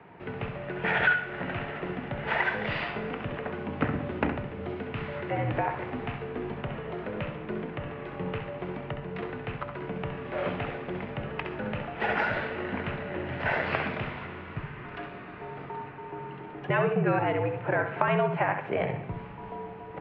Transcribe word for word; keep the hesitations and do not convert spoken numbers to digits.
And back. Now we can go ahead and we can put our final tacks in.